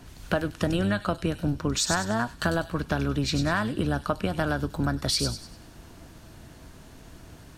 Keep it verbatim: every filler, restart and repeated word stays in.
Per obtenir una còpia compulsada, cal aportar l'original i la còpia de la documentació.